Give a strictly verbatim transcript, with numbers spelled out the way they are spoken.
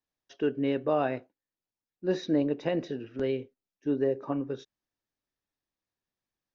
stood nearby, listening attentively to their conversation.